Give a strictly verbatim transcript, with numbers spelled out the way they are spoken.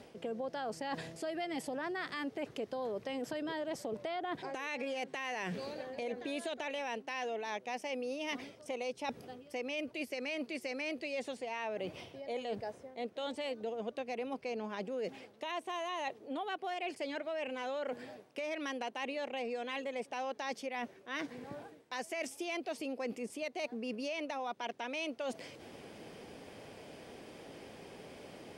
Que he votado, o sea, soy venezolana antes que todo, Ten, soy madre soltera. Está agrietada, el piso está levantado, la casa de mi hija se le echa cemento y cemento y cemento y eso se abre. El, entonces nosotros queremos que nos ayude. Casa dada, no va a poder el señor gobernador, que es el mandatario regional del estado Táchira, ¿ah? hacer ciento cincuenta y siete viviendas o apartamentos